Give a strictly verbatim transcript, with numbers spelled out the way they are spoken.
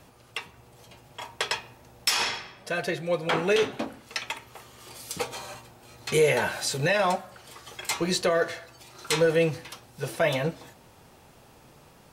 Time takes more than one lick. Yeah, so now we can start removing the fan.